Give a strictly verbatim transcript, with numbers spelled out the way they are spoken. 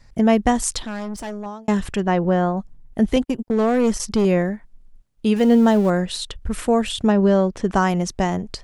In my best times I long after thy will, and think it glorious dear. Even in my worst, perforce my will to thine is bent.